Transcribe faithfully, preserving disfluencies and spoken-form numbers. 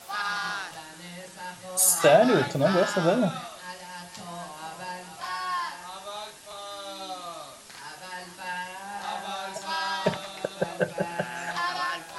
Sério? Tu não gosta dela?